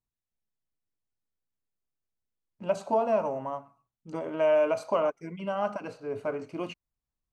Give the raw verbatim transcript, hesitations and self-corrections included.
La scuola è a Roma, Do- la, la scuola l'ha terminata, adesso deve fare il tirocinio.